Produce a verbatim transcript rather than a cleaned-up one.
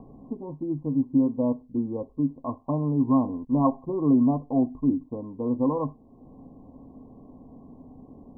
You can see it over here that the uh, tweaks are finally running. Now, clearly not all tweaks, and there is a lot of